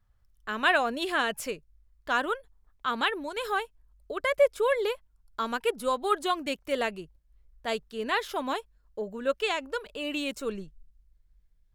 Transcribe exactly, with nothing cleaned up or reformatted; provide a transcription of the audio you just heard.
আমার অনীহা আছে কারণ আমার মনে হয় ওটাতে চড়লে আমাকে জবরজং দেখতে লাগে, তাই কেনার সময় ওগুলোকে একদম এড়িয়ে চলি।